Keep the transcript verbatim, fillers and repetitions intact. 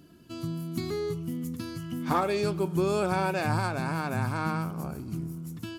Howdy, Uncle Bud, howdy, howdy, howdy, how are you?